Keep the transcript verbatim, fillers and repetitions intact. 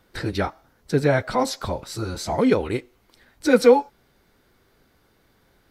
特价，这在 Costco 是少有的。这周